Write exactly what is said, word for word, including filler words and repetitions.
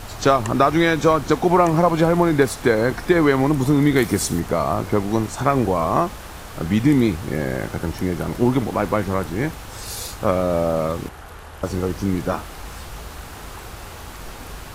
자, 나중에 저, 저 꼬부랑 할아버지 할머니 됐을 때 그때의 외모는 무슨 의미가 있겠습니까? 결국은 사랑과 믿음이 예, 가장 중요하지 않나. 오늘 뭐 말, 말 잘하지? 어, 생각이 듭니다.